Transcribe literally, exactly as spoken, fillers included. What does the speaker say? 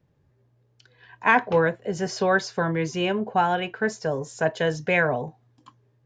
Acworth is a source for museum quality crystals such as beryl.